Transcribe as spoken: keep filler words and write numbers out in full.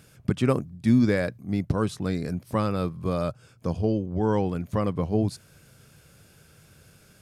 But you don't do that, me personally, in front of uh, the whole world, in front of a whole